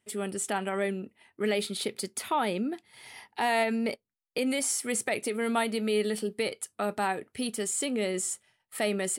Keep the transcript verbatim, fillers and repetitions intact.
to understand our own relationship to time. Um, in this respect, it reminded me a little bit about Peter Singer's famous